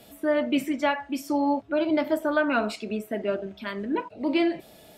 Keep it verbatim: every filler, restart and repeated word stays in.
Bir sıcak, bir soğuk, böyle bir nefes alamıyormuş gibi hissediyordum kendimi. Bugün